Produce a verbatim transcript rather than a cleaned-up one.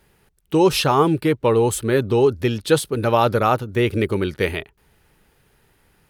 تو شام کے پڑوس میں دو دلچسپ نوادرات دیکھنے کو ملتے ہیں۔